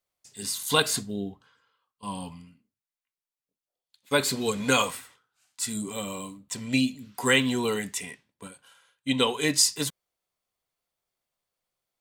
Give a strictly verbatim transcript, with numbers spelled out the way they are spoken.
is flexible, um, flexible enough to uh, to meet granular intent. But you know, it's it's